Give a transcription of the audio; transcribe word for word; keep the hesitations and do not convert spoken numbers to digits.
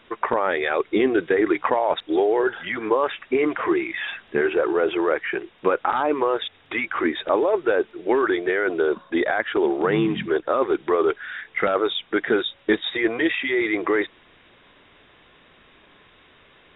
We're crying out in the daily cross, Lord, you must increase. There's that resurrection. But I must decrease. I love that wording there and the, the actual arrangement of it, Brother Travis, because it's the initiating grace.